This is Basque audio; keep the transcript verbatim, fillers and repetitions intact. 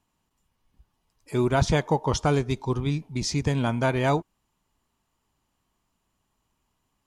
Eurasiako kostaldetik hurbil bizi den landare hau